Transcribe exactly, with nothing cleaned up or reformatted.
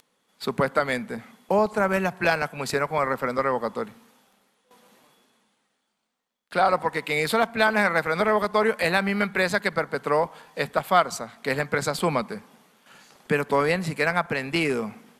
supuestamente. Otra vez las planas, como hicieron con el referendo revocatorio. Claro, porque quien hizo las planas del referendo revocatorio es la misma empresa que perpetró esta farsa, que es la empresa Súmate. Pero todavía ni siquiera han aprendido